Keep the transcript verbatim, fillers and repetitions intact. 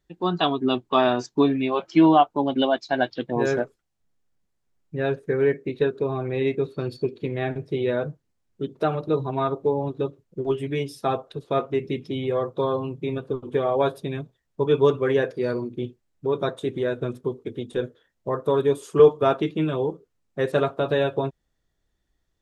कौन था मतलब स्कूल में, और क्यों आपको मतलब अच्छा लगता था वो यार, सर? यार फेवरेट टीचर तो हाँ मेरी तो संस्कृत की मैम थी यार। इतना मतलब हमारे को मतलब कुछ भी साथ तो साथ देती थी, और तो और उनकी मतलब जो आवाज़ थी ना वो भी बहुत बढ़िया थी यार उनकी। बहुत अच्छी थी यार संस्कृत की टीचर। और तो और जो श्लोक गाती थी ना वो, ऐसा लगता था यार कौन